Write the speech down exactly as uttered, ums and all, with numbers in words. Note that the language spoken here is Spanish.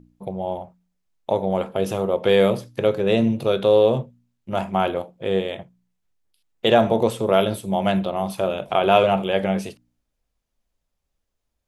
como, o como los países europeos, creo que dentro de todo no es malo. Eh, era un poco surreal en su momento, ¿no? O sea, hablaba de una realidad que no existía.